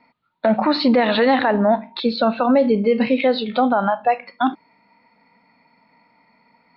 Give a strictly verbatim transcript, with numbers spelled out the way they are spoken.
On considère généralement qu'ils sont formés des débris résultant d'un impact imp